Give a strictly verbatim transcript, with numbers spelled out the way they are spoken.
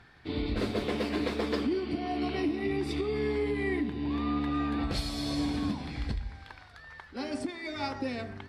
Ukraine, let me hear you scream! Let us hear you out there.